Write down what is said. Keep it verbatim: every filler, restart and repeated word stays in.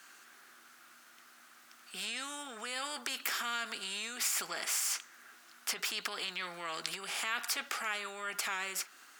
You will become useless to people in your world. You have to prioritize